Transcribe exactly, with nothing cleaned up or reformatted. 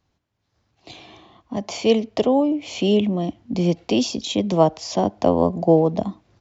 отфильтруй фильмы две тысячи двадцатого года